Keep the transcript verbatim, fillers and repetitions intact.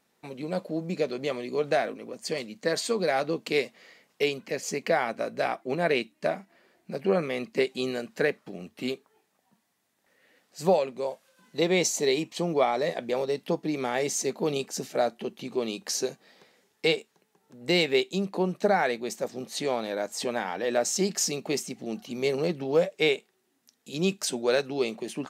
di una cubica dobbiamo ricordare un'equazione di terzo grado che è intersecata da una retta, naturalmente in tre punti. Svolgo deve essere y uguale, abbiamo detto prima, a s con x fratto t con x, e deve incontrare questa funzione razionale, l'asse x in questi punti meno uno e due, e in x uguale a due in quest'ultimo